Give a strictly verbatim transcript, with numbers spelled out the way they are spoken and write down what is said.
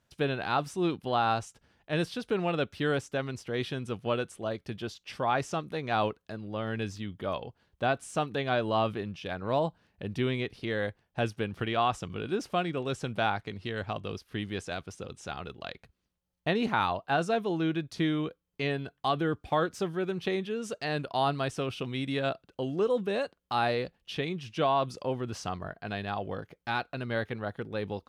It's been an absolute blast. And it's just been one of the purest demonstrations of what it's like to just try something out and learn as you go. That's something I love in general, and doing it here has been pretty awesome. But it is funny to listen back and hear how those previous episodes sounded like. Anyhow, as I've alluded to in other parts of Rhythm Changes and on my social media a little bit, I changed jobs over the summer, and I now work at an American record label